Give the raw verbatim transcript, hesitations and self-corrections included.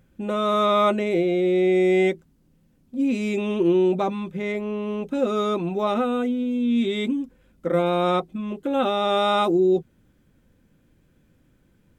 นาเนกยิ่งบำเพ็ญเพิ่มไว้กราบกล่าว